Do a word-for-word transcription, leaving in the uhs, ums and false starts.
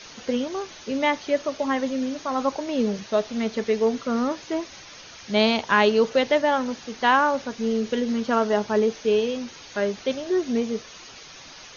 prima, e minha tia ficou com raiva de mim e falava comigo. Só que minha tia pegou um câncer, né? Aí eu fui até ver ela no hospital, só que infelizmente ela veio a falecer. Faz tem nem dois meses